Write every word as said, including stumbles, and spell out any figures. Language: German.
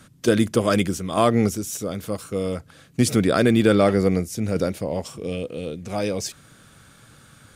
da liegt doch einiges im Argen. Es ist einfach äh, nicht nur die eine Niederlage, sondern es sind halt einfach auch äh, drei aus